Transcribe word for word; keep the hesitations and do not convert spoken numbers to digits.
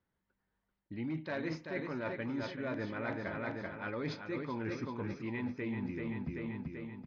Limita al este con la península de Malaca, al oeste con el subcontinente indio.